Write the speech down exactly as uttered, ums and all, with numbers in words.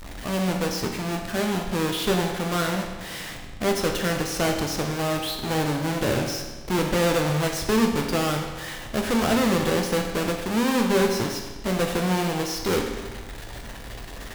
All of us, if you would kindly pay a shilling for mine. Also turned aside to some large lighted windows, the abode of a hospitable dawn, and from other windows there fluttered familiar voices and a familiar mistake.